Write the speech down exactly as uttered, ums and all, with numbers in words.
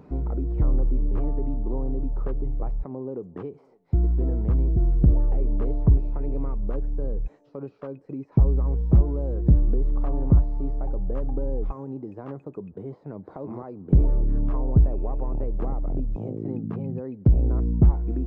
I be counting up these bands, they be blowing, they be clipping. Last time a little bitch, it's been a minute. Hey bitch, I'm just trying to get my bucks up. Show the shrug to these hoes, I don't show love. Bitch crawling in my sheets like a bed bug. I don't need designer, fuck a bitch and a pro. I'm like bitch, I don't want that wop, I want that guap. I be getting to them bands every day, non stop. You be